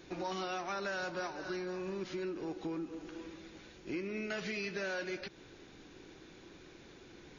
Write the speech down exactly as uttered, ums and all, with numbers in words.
بعضها على بعض في الأكل إن في ذلك